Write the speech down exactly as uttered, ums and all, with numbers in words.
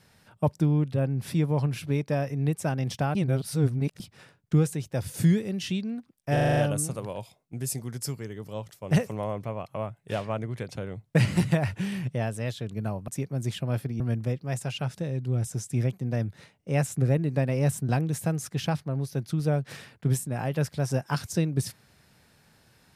ob du dann vier Wochen später in Nizza an den Start gehst. Das ist nicht. Du hast dich dafür entschieden. Ja, ähm, ja, das hat aber auch ein bisschen gute Zurede gebraucht von, von Mama und Papa. Aber ja, war eine gute Entscheidung. Ja, sehr schön, genau. Ziert man sich schon mal für die Weltmeisterschaft. Du hast es direkt in deinem ersten Rennen, in deiner ersten Langdistanz geschafft. Man muss dazu sagen, du bist in der Altersklasse achtzehn bis